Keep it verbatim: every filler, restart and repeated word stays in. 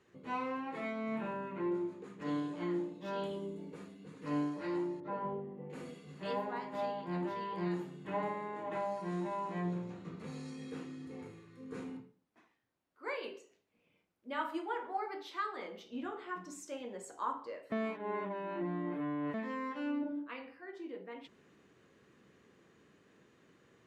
Great! Now, if you want more of a challenge, you don't have to stay in this octave. I encourage you to venture